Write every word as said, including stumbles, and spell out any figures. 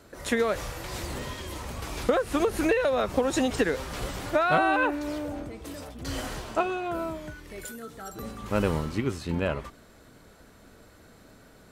強い。うわ、そのスネアは殺しに来てる。ああああ。まあでもジグス死んだやろ。